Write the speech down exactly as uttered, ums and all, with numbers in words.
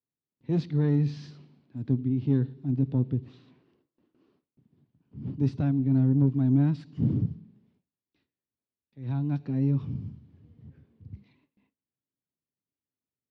His grace uh, to be here on the pulpit. This time I'm gonna remove my mask. Kay hanga kayo.